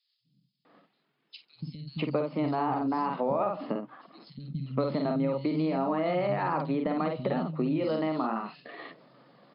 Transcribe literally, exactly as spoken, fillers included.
Tipo assim, na, na roça, tipo assim, na minha opinião, é, a vida é mais tranquila, né, Márcio?